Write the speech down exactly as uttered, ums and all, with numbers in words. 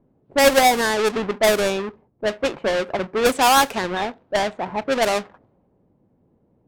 Fraser and I will be debating the features of a D S L R camera versus a Happy Little.